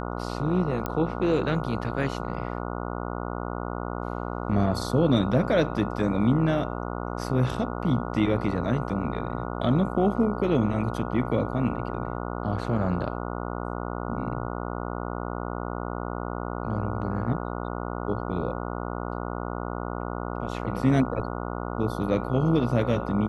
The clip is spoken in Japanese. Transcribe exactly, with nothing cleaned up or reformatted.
スウェーデン幸福度ランキング高いしね。まあそうだね。だからといってなんかみんなすごいハッピーっていうわけじゃないと思うんだよね。あの幸福度もなんかちょっとよくわかんないけどね。あ、そうなんだ。うん。なるほどね。幸福度は。確かに。別になんか、そうそうだ、幸福度高かってみ